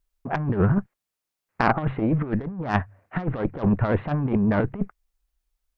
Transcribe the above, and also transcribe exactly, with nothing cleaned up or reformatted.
ăn nữa. Tạ O Sĩ vừa đến nhà, hai vợ chồng thợ săn niềm nở tiếp